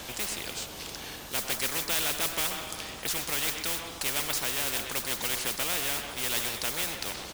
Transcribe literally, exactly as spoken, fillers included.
La Pequerruta de la Tapa es un proyecto que va más allá del propio Colegio Atalaya y el Ayuntamiento.